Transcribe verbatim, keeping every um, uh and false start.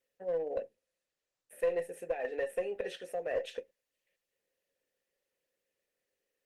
sem necessidade, né? Sem prescrição médica.